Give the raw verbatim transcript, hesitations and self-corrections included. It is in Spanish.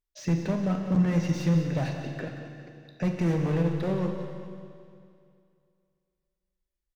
Se toma una decisión drástica. Hay que demoler todo